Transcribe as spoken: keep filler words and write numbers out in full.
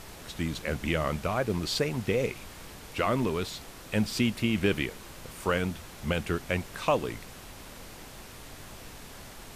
sixties and beyond died on the same day. John Lewis and C T Vivian, a friend, mentor, and colleague